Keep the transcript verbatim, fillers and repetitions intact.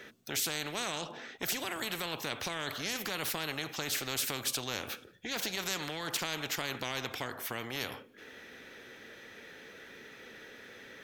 They're saying, well, if you want to redevelop that park, you've got to find a new place for those folks to live. You have to give them more time to try and buy the park from you.